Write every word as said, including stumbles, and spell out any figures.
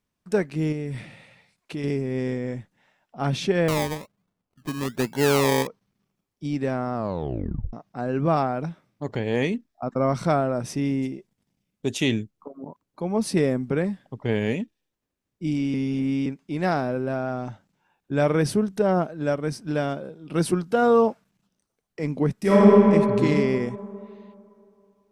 Resulta que, que ayer me tocó ir a, a- al bar Ok, de a trabajar así chill. como, como siempre. Ok. Y, y nada, la, la resulta, la, res- la- el resultado en cuestión es que